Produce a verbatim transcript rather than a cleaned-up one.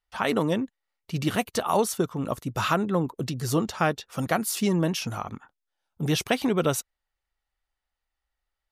Entscheidungen, die direkte Auswirkungen auf die Behandlung und die Gesundheit von ganz vielen Menschen haben. Und wir sprechen über das